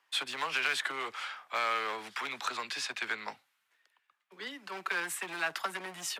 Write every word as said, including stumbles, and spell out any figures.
ce dimanche. Déjà, est-ce que euh, vous pouvez nous présenter cet événement ? Oui, donc euh, c'est la troisième édition